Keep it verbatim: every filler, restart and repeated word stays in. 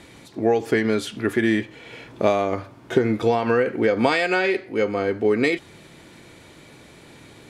world famous graffiti uh, conglomerate. We have Maya Knight, we have my boy Nate.